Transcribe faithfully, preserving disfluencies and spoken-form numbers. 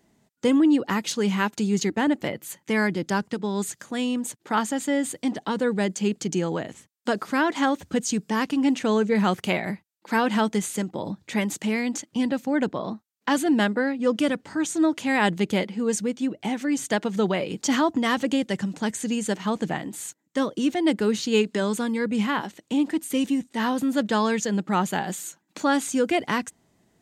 Then when you actually have to use your benefits, there are deductibles, claims, processes, and other red tape to deal with. But CrowdHealth puts you back in control of your healthcare. CrowdHealth is simple, transparent, and affordable. As a member, you'll get a personal care advocate who is with you every step of the way to help navigate the complexities of health events. They'll even negotiate bills on your behalf and could save you thousands of dollars in the process. Plus, you'll get access